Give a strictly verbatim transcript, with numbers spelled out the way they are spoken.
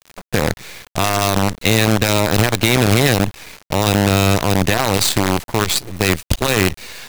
there, um, and uh, and have a game in hand on uh, on Dallas, who of course they've played.